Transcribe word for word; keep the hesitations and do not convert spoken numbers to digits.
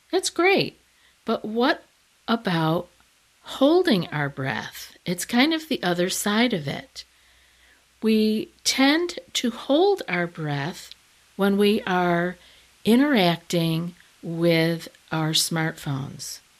It's great. But what about holding our breath? It's kind of the other side of it. We tend to hold our breath when we are interacting with our smartphones.